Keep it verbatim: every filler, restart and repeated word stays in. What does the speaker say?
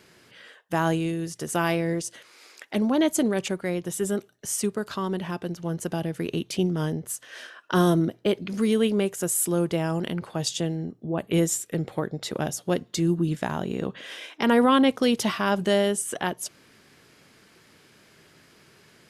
values, desires. And when it's in retrograde, this isn't super common. It happens once about every eighteen months. Um, it really makes us slow down and question what is important to us. What do we value? And ironically, to have this at